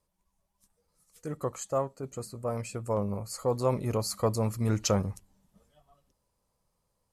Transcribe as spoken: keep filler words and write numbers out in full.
"Tylko kształty przesuwają się wolno, schodzą i rozchodzą w milczeniu."